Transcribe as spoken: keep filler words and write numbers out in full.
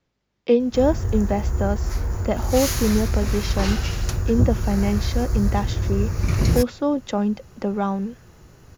Angels investors that hold senior positions in the financial industry also joined the round.